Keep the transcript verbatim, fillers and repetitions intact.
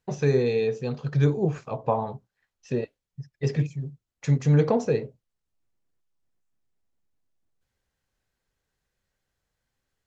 C'est, c'est un truc de ouf, apparemment. C'est, est-ce que tu, tu, tu me le conseilles?